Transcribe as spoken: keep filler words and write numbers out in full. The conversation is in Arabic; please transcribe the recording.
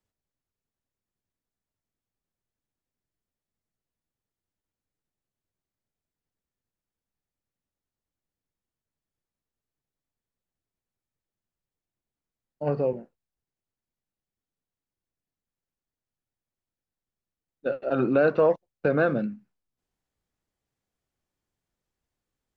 اه طبعا. لا, لا يتوقف تماما.